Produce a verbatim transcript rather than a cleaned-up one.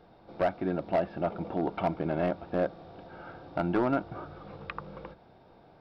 bracket into place and I can pull the pump in and out without undoing it.